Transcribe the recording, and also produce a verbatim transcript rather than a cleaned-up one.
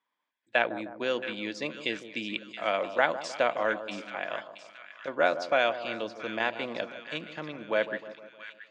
that we will be using is the uh, routes.rb file. The routes file handles the mapping of incoming web requests.